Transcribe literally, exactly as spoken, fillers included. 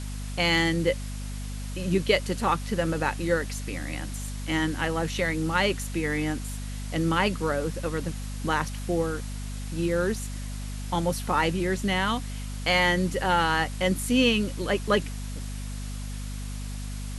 and you get to talk to them about your experience. And I love sharing my experience and my growth over the last four years, almost five years now, and uh, and seeing like like